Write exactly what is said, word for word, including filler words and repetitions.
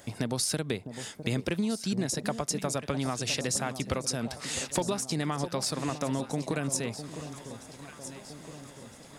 nebo Srby. Během prvního týdne se kapacita zaplnila ze šedesát procent. V oblasti nemá hotel srovnatelnou konkurenci.